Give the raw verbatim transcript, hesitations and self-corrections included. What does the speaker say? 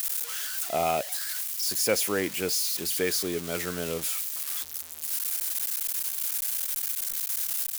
Uh, success rate just is basically a measurement of